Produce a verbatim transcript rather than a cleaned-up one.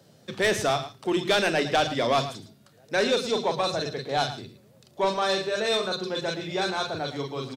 pesa kulingana na idadi ya watu, na hiyo sio kwa basari peke yake, kwa maendeleo, na tumejadiliana hata na viongozi